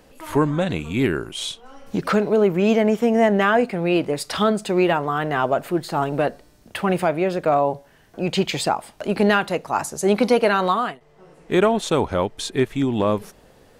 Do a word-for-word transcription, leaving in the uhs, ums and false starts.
for many years. You couldn't really read anything then. Now you can read. There's tons to read online now about food styling, but twenty-five years ago, you teach yourself. You can now take classes, and you can take it online. It also helps if you love